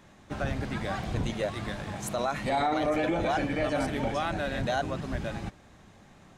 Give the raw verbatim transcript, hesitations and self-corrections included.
Kita yang ketiga. Ketiga. Ketiga ya. Setelah yang roda dua seribuan dan yang seribuan dan yang waktu Medan.